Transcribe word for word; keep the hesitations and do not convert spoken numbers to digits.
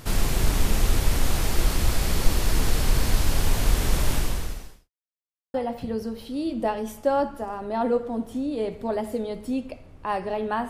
De la philosophie d'Aristote à Merleau-Ponty et pour la sémiotique à Greimas